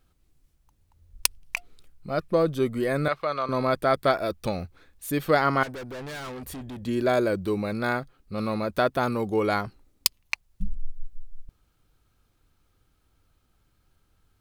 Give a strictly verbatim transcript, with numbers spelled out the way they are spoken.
Mekpɔ dzogoe ene ƒe nɔnɔmetata etɔ̃ si ƒe amadede nye aŋutiɖiɖi la le dome na nɔnɔmetata nogo la.